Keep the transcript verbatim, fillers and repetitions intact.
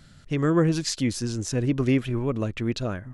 He murmured his excuses and said he believed he would like to retire.